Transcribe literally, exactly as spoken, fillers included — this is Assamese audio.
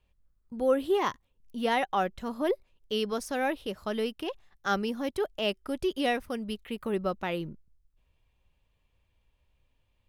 বঢ়িয়া! ইয়াৰ অৰ্থ হ'ল এই বছৰৰ শেষলৈকে আমি হয়তো এক কোটি ইয়াৰফোন বিক্ৰী কৰিব পাৰিম!